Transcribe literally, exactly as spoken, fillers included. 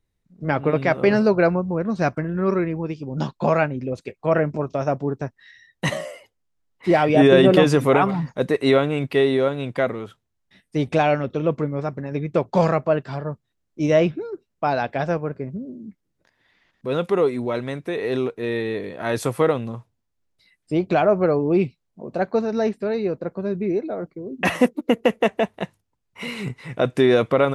Me acuerdo que apenas No. logramos movernos, o sea, apenas nos reunimos, dijimos, no corran, y los que corren por toda esa puerta. Y había Y de ahí piso, lo que se fueron, montamos. ah, te- ¿iban en qué? Iban en carros. Sí, claro, nosotros lo primero apenas de grito, corra para el carro. Y de ahí, mm, para la casa, porque mm, Bueno, pero igualmente el, eh, a eso fueron, ¿no? sí, claro, pero uy, otra cosa es la historia y otra cosa es vivirla, porque uy, no. Actividad